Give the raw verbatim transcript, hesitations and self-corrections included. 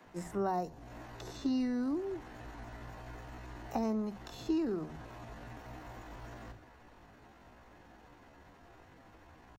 is like Q and Q.